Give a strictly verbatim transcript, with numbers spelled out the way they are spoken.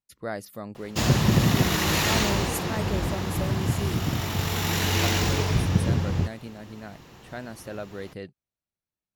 Bryce from Green. China's Tiger from Sunny Sea. On December nineteen ninety-nine, China celebrated